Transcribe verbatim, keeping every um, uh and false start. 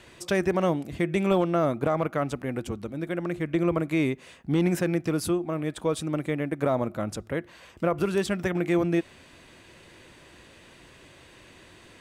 First అయితే మనం హెడ్డింగ్లో ఉన్న గ్రామర్ కాన్సెప్ట్ ఏంటో చూద్దాం. ఎందుకంటే మనకి హెడ్డింగ్లో మనకి మీనింగ్స్ అన్నీ తెలుసు, మనం నేర్చుకోవాల్సింది మనకి ఏంటంటే గ్రామర్ కాన్సెప్ట్, రైట్? మీరు అబ్జర్వ్ చేసినట్టయితే మనకి ఏముంది,